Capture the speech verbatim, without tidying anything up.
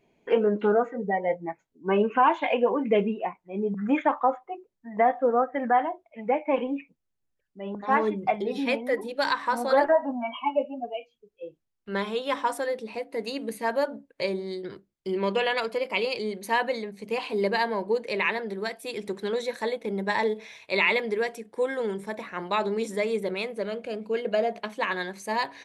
من تراث البلد نفسه. ما ينفعش اجي اقول ده بيئة، لان دي ثقافتك، ده تراث البلد، ده تاريخي، ما ما هو ينفعش تقللي الحتة منه دي بقى حصلت. مجرد ان الحاجة دي ما بقتش تتقال. ما هي حصلت الحتة دي بسبب ال- الموضوع اللي انا قلت لك عليه، ال- بسبب الانفتاح اللي بقى موجود. العالم دلوقتي التكنولوجيا خلت ان بقى ال- العالم دلوقتي كله منفتح عن بعضه، مش زي زمان. زمان كان كل بلد قافلة على نفسها،